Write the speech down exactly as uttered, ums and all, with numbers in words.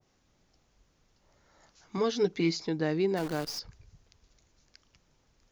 можно песню дави на газ